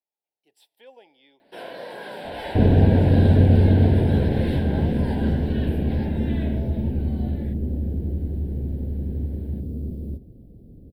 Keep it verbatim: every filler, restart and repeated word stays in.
It's filling you.